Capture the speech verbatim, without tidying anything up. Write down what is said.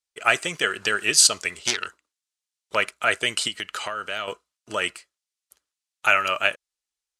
I think there there is something here. Like, I think he could carve out, like, I don't know, I